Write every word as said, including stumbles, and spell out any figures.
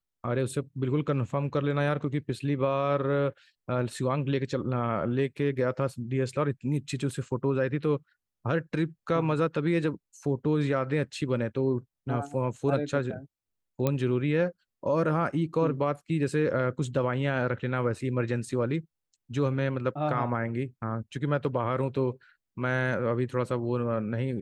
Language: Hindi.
अरे उससे बिल्कुल कंफर्म कर लेना यार, क्योंकि पिछली बार अ, शिवांग लेके चल अ, लेके गया था डी एस एल आर, इतनी अच्छी अच्छी उससे फोटोज आई थी। तो हर ट्रिप का हाँ मजा तभी है जब फोटोज यादें अच्छी बने। तो हाँ हाँ, फोन अरे अच्छा, पता है। फोन जरूरी है। और हाँ, एक और हम्म, बात की, जैसे अ, कुछ दवाइयाँ रख लेना वैसी इमरजेंसी वाली, जो हमें मतलब हाँ हाँ काम आएंगी। हाँ, क्योंकि मैं तो बाहर हूँ, तो मैं अभी थोड़ा सा वो नहीं